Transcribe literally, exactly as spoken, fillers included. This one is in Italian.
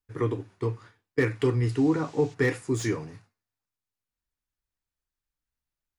prodotto per tornitura o per fusione.